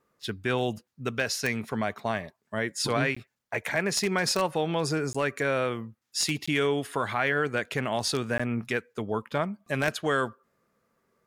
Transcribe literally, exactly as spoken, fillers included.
to build the best thing for my client, right? So mm-hmm. I, I kind of see myself almost as like a C T O for hire that can also then get the work done. And that's where